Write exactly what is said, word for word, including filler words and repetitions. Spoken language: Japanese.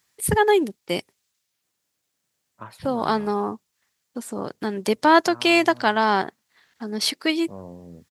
スがないんだって。あ、そうそう、なんだ。あの、そうそう、あの、デパート系だから、あの、祝日うん。